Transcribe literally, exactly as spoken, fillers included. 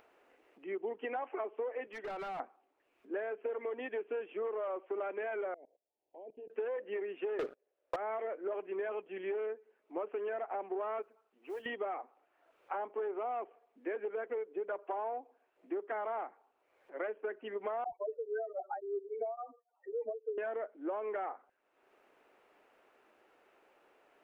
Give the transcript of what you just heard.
du Burkina Faso et du Ghana. Les cérémonies de ce jour solennel ont été dirigées par l'ordinaire du lieu, Monseigneur Ambroise Djoliba, en présence des évêques de Dapan, de Kara, respectivement Monseigneur Ayodina et Monseigneur Longa.